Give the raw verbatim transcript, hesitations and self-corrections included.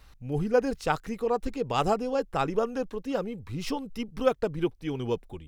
মহিলাদের চাকরি করা থেকে বাধা দেওয়ায় তালিবানদের প্রতি আমি ভীষণ তীব্র একটা বিরক্তি অনুভব করি।